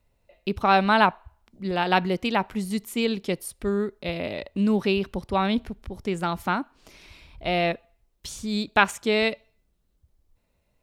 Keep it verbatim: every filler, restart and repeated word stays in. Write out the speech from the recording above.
est probablement la, la, l'habileté la plus utile que tu peux euh, nourrir pour toi-même et pour, pour tes enfants. Euh, puis parce que